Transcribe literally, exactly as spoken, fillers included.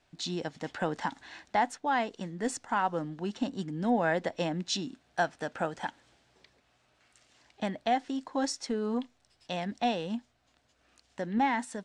G of the proton. That's why in this problem we can ignore the mg of the proton. And F equals to ma, the mass of